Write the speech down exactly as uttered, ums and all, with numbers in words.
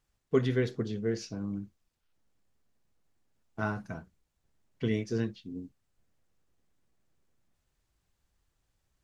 Por divers, por diversão, né? Ah, tá. Clientes antigos.